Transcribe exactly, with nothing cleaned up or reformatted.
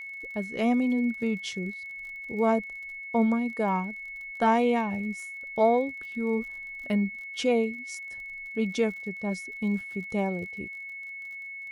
as eminent virtues, what, O my God, thy eyes, all pure and chaste, rejected as infidelity.